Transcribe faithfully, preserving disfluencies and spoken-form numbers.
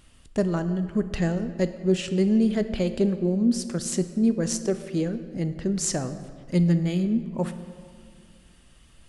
The London hotel at which Linley had taken rooms for Sidney Westerfield and himself in the name of